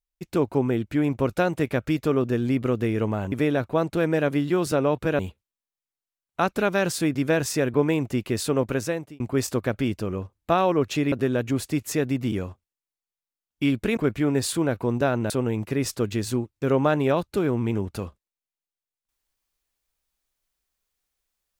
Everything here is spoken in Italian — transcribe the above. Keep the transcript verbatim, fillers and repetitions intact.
Detto come il più importante capitolo del libro dei Romani, rivela quanto è meravigliosa l'opera. Attraverso i diversi argomenti che sono presenti in questo capitolo, Paolo ci ricorda della giustizia di Dio. Il primo e più nessuna condanna sono in Cristo Gesù, Romani otto e un minuto.